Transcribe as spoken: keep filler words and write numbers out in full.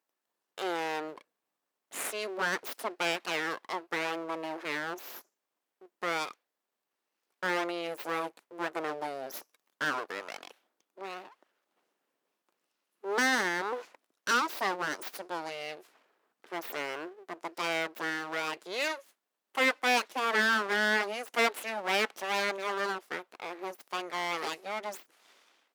and she wants to back out of buying the new house, but Arnie is like, we're gonna lose all of our money. Right. Mom also wants to believe her son, but the dads are like, you've got that kid all wrong, he's got you wrapped around your little finger, his finger, like, you're just